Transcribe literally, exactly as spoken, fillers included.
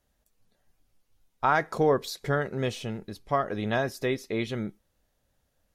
I Corps' current mission is part of the United States Asia